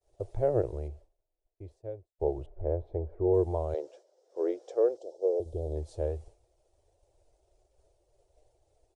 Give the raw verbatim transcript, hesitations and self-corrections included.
Apparently, he sensed what was passing through her mind, for he turned to her again and said,